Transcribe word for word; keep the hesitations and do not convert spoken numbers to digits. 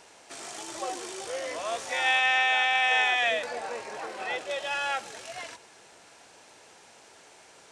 Oke. Itu jam.